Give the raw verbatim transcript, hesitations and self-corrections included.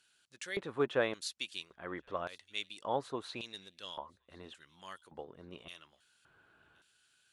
The trait of which I am speaking, I replied, may be also seen in the dog, and is remarkable in the animal.